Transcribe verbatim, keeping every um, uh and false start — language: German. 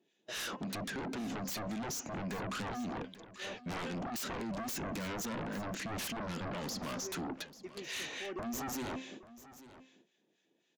und die Tötung von Zivilisten in der Ukraine, während Israel dies in Gaza in einem viel schlimmeren Ausmaß tut. Wie Sie sehen,